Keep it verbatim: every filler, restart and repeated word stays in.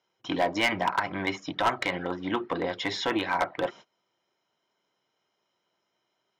L'azienda ha investito anche nello sviluppo di accessori hardware.